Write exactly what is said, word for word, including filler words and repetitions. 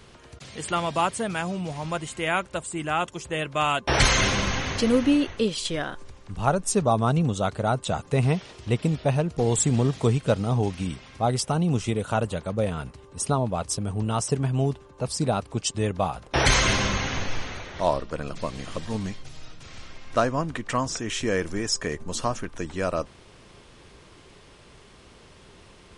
इस्लामाबाद से मैं हूं मोहम्मद इश्तियाक। तफसीलात कुछ देर बाद। जनूबी एशिया। भारत से बामानी मुज़ाकरात चाहते हैं, लेकिन पहल पड़ोसी मुल्क को ही करना होगी। पाकिस्तानी मुशीर खारजा का बयान। इस्लामाबाद से मैं हूं नासिर महमूद। तफसीलात कुछ देर बाद। और बैनुल-अक़वामी खबरों में ताइवान की ट्रांस एशिया एयरवेज का एक मुसाफिर तैयारा